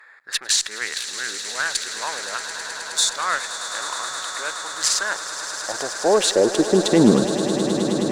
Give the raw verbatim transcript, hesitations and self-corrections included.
This mysterious mood lasted long enough to start him on his dreadful descent, and to force him to continue it.